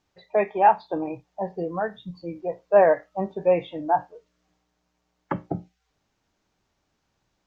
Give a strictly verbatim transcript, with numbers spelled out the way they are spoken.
tracheostomy as the emergency there intubation method.